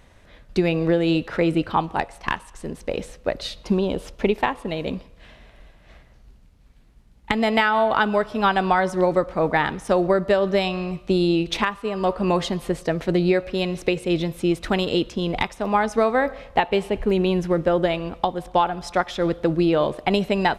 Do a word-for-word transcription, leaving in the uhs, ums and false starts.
doing really crazy complex tasks in space, which to me is pretty fascinating. And then now I'm working on a Mars rover program. So we're building the chassis and locomotion system for the European Space Agency's twenty eighteen ExoMars rover. That basically means we're building all this bottom structure with the wheels, anything that's